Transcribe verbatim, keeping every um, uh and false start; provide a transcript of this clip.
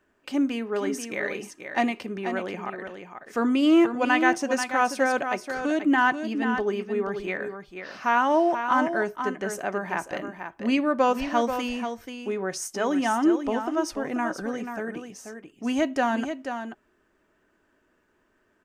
can be really, can be scary, really scary and it can be, really, it can hard. be really hard. For me, For when me, I got to this crossroad, I could I not could even not believe, even we, were believe we were here. How, How on earth did, on this, earth ever did this ever happen? We were both, we healthy. Were both healthy. We were still we were young. Still both young. of us were in our early thirties. We had done, we had done